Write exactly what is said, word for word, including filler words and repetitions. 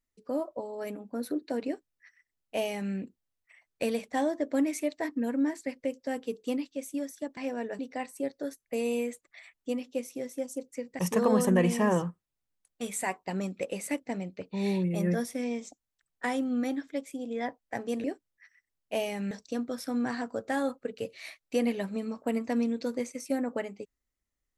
o en un consultorio, eh, el Estado te pone ciertas normas respecto a que tienes que sí o sí evaluar, aplicar ciertos test, tienes que sí o sí hacer ciertas Está como acciones. estandarizado. Exactamente, exactamente. Uy, uy. Entonces, hay menos flexibilidad también. Yo, eh, los tiempos son más acotados porque tienes los mismos cuarenta minutos de sesión o cuarenta y